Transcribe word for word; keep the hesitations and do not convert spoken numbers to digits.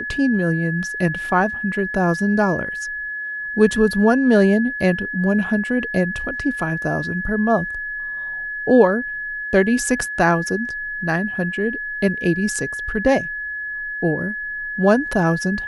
thirteen million five hundred thousand dollars, which was one million one hundred twenty-five thousand dollars per month, or thirty-six thousand nine hundred eighty-six dollars per day, or one thousand